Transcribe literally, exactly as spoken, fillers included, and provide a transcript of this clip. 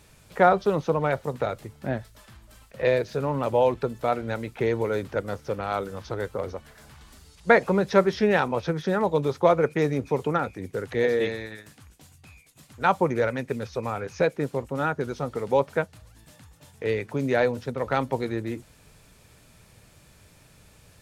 calcio non sono mai affrontati, eh. Eh, se non una volta mi pare in amichevole internazionale, non so che cosa. Beh, come ci avviciniamo? Ci avviciniamo con due squadre pieni infortunati, perché eh sì. Napoli veramente messo male, sette infortunati, adesso anche Lobotka, e quindi hai un centrocampo che devi